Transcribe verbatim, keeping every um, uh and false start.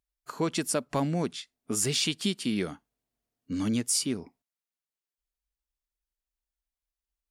Хочется помочь, защитить ее, но нет сил.